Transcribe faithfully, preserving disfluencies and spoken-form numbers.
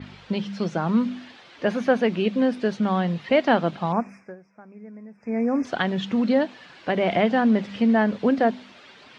nicht zusammen. Das ist das Ergebnis des neuen Väterreports des Familienministeriums, eine Studie, bei der Eltern mit Kindern unter